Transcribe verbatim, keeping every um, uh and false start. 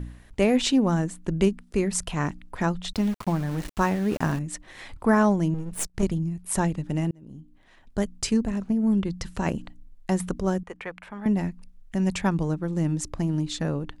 There she was, the big fierce cat, crouched in a corner with fiery eyes, growling and spitting at sight of an enemy, but too badly wounded to fight, as the blood that dripped from her neck and the tremble of her limbs plainly showed.